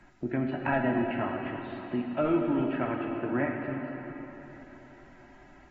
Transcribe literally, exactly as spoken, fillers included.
we're going to add any charges. The overall charge of the reactant